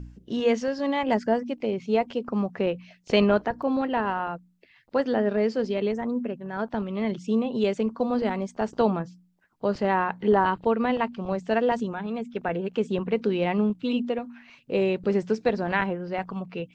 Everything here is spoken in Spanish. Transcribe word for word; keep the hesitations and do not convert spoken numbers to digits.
Y eso es una de las cosas que te decía que como que se nota como la, pues las redes sociales han impregnado también en el cine y es en cómo se dan estas tomas. O sea, la forma en la que muestran las imágenes que parece que siempre tuvieran un filtro, eh, pues estos personajes, o sea, como que